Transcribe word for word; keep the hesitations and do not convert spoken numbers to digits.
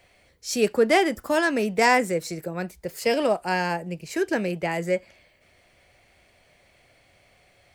שיקודד את כל המידע הזה, שכמובן תתאפשר לו הנגישות למידע הזה,